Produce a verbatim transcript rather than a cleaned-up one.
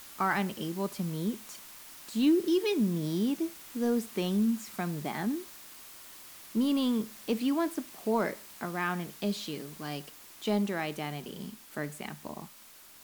are unable to meet, do you even need those things from them? Meaning, if you want support around an issue like gender identity, for example,